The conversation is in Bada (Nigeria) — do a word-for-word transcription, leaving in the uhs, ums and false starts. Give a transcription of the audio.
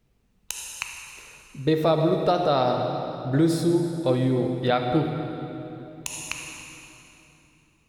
Befa blu tata blusu oyu yaku.